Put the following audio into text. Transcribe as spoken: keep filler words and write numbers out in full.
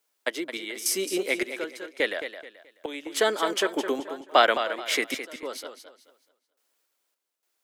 म्हाजी बी S C in agriculture केल्या. पयलींच्यान आमच्या कुटुंबांत पारंपारीक शेती आसा.